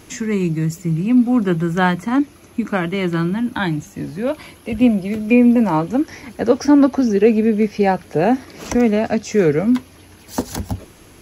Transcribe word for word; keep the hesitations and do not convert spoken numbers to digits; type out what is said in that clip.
Şurayı göstereyim. Burada da zaten yukarıda yazanların aynısı yazıyor. Dediğim gibi BİM'den aldım. doksan dokuz lira gibi bir fiyattı. Şöyle açıyorum.